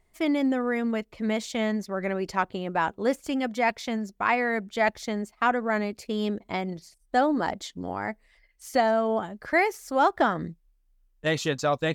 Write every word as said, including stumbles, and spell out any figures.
Often in the room with commissions, we're going to be talking about listing objections, buyer objections, how to run a team, and so much more. So, Chris, welcome. Thanks, Chantel. Thanks